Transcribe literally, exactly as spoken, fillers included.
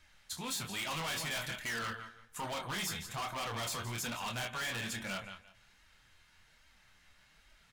exclusively. Otherwise, he'd have to appear for what reasons? Talk about a wrestler who isn't on that brand and isn't going to